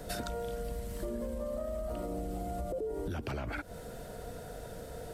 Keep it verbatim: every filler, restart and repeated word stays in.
La palabra.